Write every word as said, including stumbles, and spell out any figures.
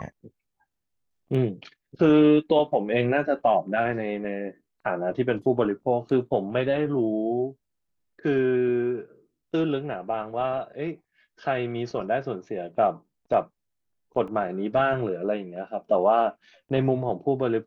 อืมคือตัวผมเองน่าจะตอบได้ในในฐานะที่เป็นผู้บริโภคคือผมไม่ได้รู้คือตื้นลึกหนาบางว่าเอ้ยใครมีส่วนได้ส่วนเสียกับกับกฎหมายนี้บ้างหรืออะไรอย่างเงี้ยครับแต่ว่าในมุมของผู้บริ